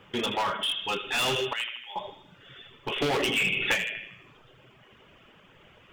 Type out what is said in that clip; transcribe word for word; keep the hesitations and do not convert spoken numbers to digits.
during the march was L. Frank Baum before he came to fame.